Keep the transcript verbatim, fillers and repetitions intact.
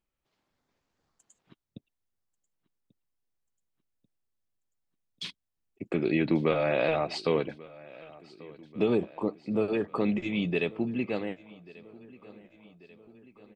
Che cosa- YouTube è è una storia. Dover, co- dover condividere pubblicamente